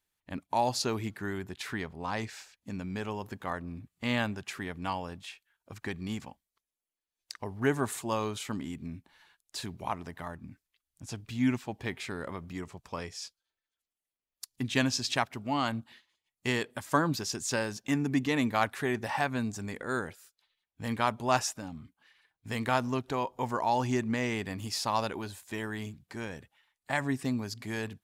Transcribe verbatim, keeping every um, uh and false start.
And also he grew the tree of life in the middle of the garden and the tree of knowledge of good and evil. A river flows from Eden to water the garden. It's a beautiful picture of a beautiful place. In Genesis chapter one, it affirms this. It says, in the beginning, God created the heavens and the earth. Then God blessed them. Then God looked over all he had made, and he saw that it was very good. Everything was good,